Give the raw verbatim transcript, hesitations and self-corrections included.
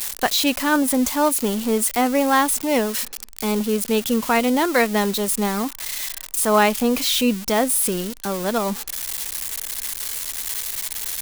But she comes and tells me his every last move, and he's making quite a number of them just now, so I think she does see a little.